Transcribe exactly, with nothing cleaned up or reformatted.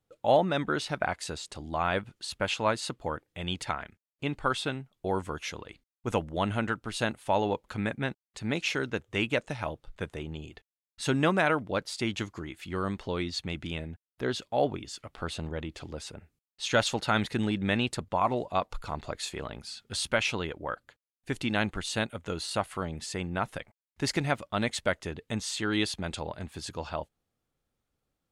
All members have access to live, specialized support anytime, in person or virtually, with a one hundred percent follow-up commitment to make sure that they get the help that they need. So no matter what stage of grief your employees may be in, there's always a person ready to listen. Stressful times can lead many to bottle up complex feelings, especially at work. fifty-nine percent of those suffering say nothing. This can have unexpected and serious mental and physical health